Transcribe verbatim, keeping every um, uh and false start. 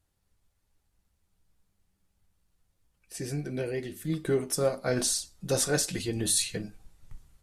Sie sind in der Regel viel kürzer als das restliche Nüsschen.